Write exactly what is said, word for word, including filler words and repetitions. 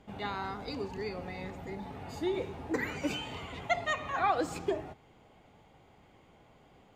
Y'all, it was real nasty. Shit. Oh, shit.